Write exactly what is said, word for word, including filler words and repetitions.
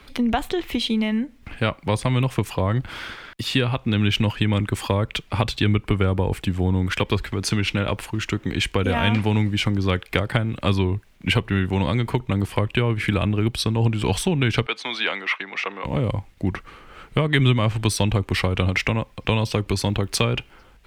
Den Bastelfischi nennen. Ja, was haben wir noch für Fragen? Hier hat nämlich noch jemand gefragt, hattet ihr Mitbewerber auf die Wohnung? Ich glaube, das können wir ziemlich schnell abfrühstücken. Ich bei der ja. einen Wohnung, wie schon gesagt, gar keinen. Also ich habe mir die Wohnung angeguckt und dann gefragt, ja, wie viele andere gibt es denn noch? Und die so, ach so, nee, ich habe jetzt nur sie angeschrieben. Und ich dachte mir, oh ja, gut. Ja, geben Sie mir einfach bis Sonntag Bescheid. Dann hatte ich Donner- Donnerstag bis Sonntag Zeit.